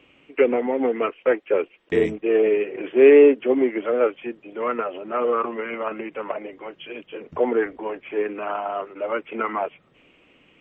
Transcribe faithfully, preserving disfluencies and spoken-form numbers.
kana mamwe mastructures and ze jomi zvanga zvichidhiniwa nazvo navarume vanoita manegotiation comrade Goche na navachina Masa